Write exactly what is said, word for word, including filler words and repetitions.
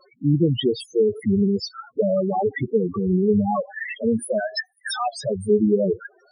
even just for a few minutes, while a lot of people are going in and out. And in fact, cops have video